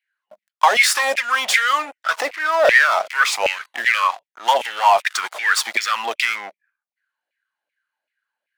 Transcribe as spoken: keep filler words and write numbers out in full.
Are you staying at the Marine Troon? I think we are, yeah. First of all, you're gonna love the walk to the course because I'm looking